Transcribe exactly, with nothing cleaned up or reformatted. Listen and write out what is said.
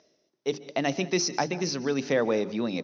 if, and I think this, I think this is a really fair way of viewing it.